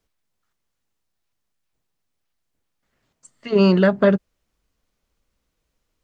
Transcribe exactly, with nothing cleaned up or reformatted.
Sí, la parte